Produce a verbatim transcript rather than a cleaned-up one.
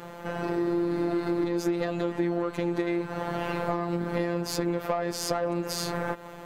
is the end of the working day, um, and signifies silence.